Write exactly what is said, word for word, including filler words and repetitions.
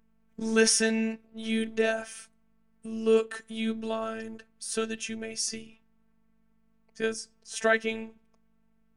Listen, you deaf. Look, you blind, so that you may see. It's striking